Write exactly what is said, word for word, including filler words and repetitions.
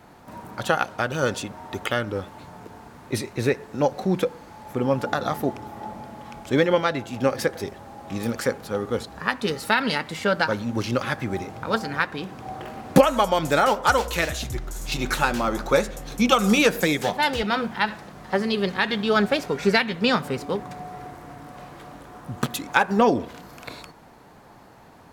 Actually, I, I'd heard she declined the... Is it, is it not cool to, for the mum to add? I thought... So when your mum added, you did not accept it? You didn't accept her request? I had to, it's family, I had to show that... But you, was you not happy with it? I wasn't happy. Bun my mum then, I don't I don't care that she, de she declined my request. You done me a favour. So fam, your mum hasn't even added you on Facebook. She's added me on Facebook. But, uh, no.